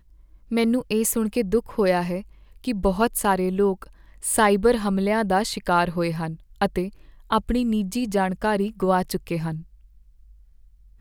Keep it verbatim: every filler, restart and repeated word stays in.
ਮੈਨੂੰ ਇਹ ਸੁਣ ਕੇ ਦੁੱਖ ਹੋਇਆ ਹੈ ਕਿ ਬਹੁਤ ਸਾਰੇ ਲੋਕ ਸਾਈਬਰ ਹਮਲਿਆਂ ਦਾ ਸ਼ਿਕਾਰ ਹੋਏ ਹਨ ਅਤੇ ਆਪਣੀ ਨਿੱਜੀ ਜਾਣਕਾਰੀ ਗੁਆ ਚੁੱਕੇ ਹਨ।